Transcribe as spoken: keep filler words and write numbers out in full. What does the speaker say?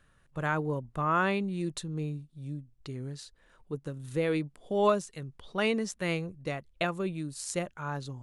But I will bind you to me, you dearest, with the very poorest and plainest thing that ever you set eyes on.